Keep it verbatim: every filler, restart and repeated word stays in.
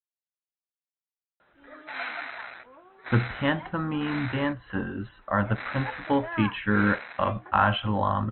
The pantomime dances are the principal feature of Ajalamé.